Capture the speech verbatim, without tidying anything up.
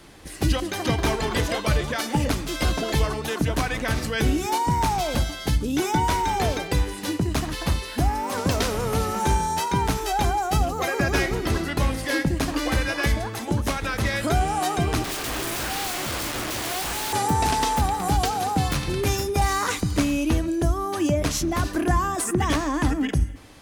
Jump, jump around if your body can move. Move around if your body can sweat. Yeah, yeah. What is the thing? We bounce again. What is the thing? Move on again. Меня ты ревнуешь напрасно.